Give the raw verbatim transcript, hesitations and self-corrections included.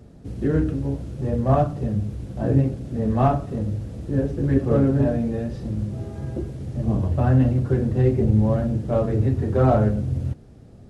Irritable. They mocked him. I think they mocked him. Yes, they made fun of him having this, and, and oh. finally he couldn't take anymore, and he probably hit the guard.